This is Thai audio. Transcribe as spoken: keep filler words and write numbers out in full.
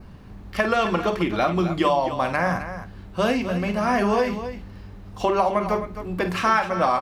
แค่เริ่มมันก็ผิดแล้วมึงยอมมาหน้าเฮ้ยมันไม่ได้เว้ยคนเรามันก็เป็นทาสมันเหรอ